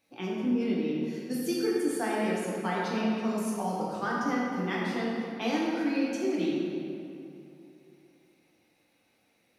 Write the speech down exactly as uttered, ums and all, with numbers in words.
and community. The Secret Society of Supply Chain hosts all the content, connection, and creativity